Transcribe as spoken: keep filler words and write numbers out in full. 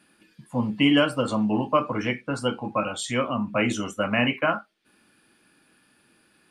Fontilles desenvolupa projectes de cooperació amb països d'Amèrica